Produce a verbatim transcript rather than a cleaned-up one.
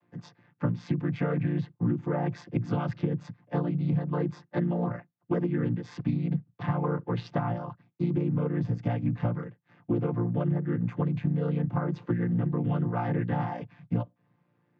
It's from superchargers, roof racks, exhaust kits, L E D headlights, and more. Whether you're into speed, power, or style, eBay Motors has got you covered. With over one hundred twenty-two million parts for your number one ride or die, you'll